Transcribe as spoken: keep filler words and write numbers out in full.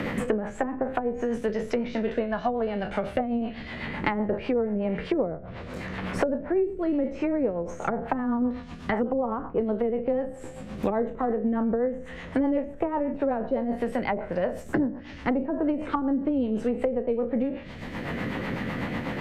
system of sacrifices, the distinction between the holy and the profane, and the pure and the impure. So the priestly materials are found as a block in Leviticus, large part of Numbers, and then they're scattered throughout Genesis and Exodus. And because of these common themes, we say that they were produced